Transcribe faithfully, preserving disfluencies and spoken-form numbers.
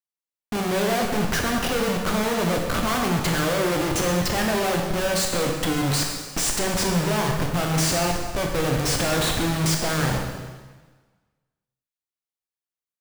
made up and truncated cone of a conning tower with its antenna-like periscope tubes stenciled black upon the soft purple of the star-strewn sky.